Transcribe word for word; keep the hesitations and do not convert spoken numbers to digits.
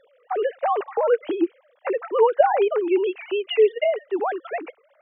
On the solid quality and a close eye on unique features is the one trick.